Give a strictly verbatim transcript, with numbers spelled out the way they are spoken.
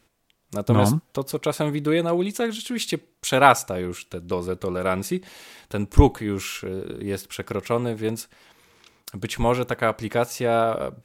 Natomiast no. to, co czasem widuję na ulicach, rzeczywiście przerasta już tę dozę tolerancji. Ten próg już jest przekroczony, więc być może taka aplikacja